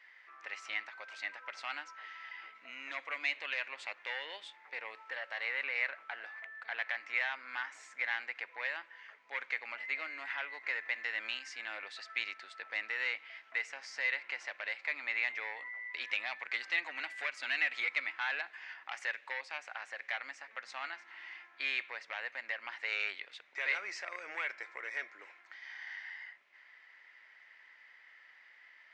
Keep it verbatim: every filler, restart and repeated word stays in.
trescientas, cuatrocientas personas. No prometo leerlos a todos, pero trataré de leer a, los, a la cantidad más grande que pueda, porque como les digo, no es algo que depende de mí, sino de los espíritus. Depende de, de esos seres que se aparezcan y me digan yo, y tengan, porque ellos tienen como una fuerza, una energía que me jala a hacer cosas, a acercarme a esas personas, y pues va a depender más de ellos. ¿Te han avisado de muertes, por ejemplo?